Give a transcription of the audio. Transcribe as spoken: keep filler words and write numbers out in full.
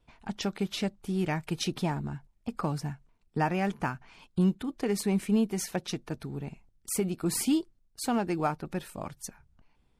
a ciò che ci attira, che ci chiama. E cosa? La realtà, in tutte le sue infinite sfaccettature. Se dico sì, sono adeguato per forza.